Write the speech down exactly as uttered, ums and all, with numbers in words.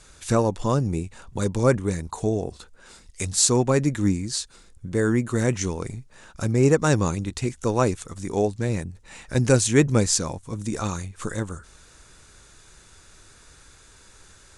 fell upon me, my blood ran cold. And so by degrees, very gradually, I made up my mind to take the life of the old man, and thus rid myself of the eye forever.